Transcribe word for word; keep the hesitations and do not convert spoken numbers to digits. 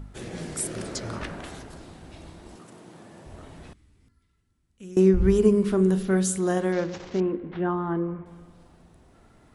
Speech God. A reading from the first letter of Saint John.